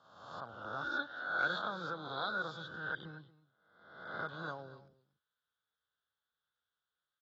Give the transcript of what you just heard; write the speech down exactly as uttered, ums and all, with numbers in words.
Ale są zabudowane razem z tym takim drabiną